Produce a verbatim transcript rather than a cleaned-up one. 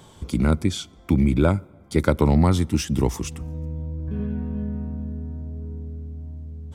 κοινά της, του μιλά και κατονομάζει τους συντρόφους του.